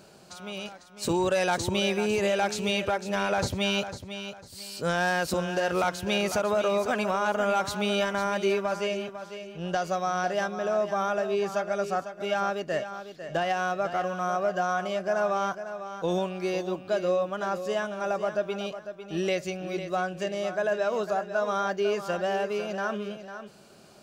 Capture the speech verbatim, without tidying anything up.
सूर्य लक्ष्मी वीर लक्ष्मी प्रज्ञा लक्ष्मी सुंदर लक्ष्मी सर्वरोग निवारण लक्ष्मी अनादि वसे दसवार्यम्लोपालवी सकल सत्यावित दयाव करुणाव दानीय करवा उहुंगे दुख दोमनस्य अंगलपतपिनी लेसिंग विद्वांसने कल व्यव सद्दमादि सबैवीनम्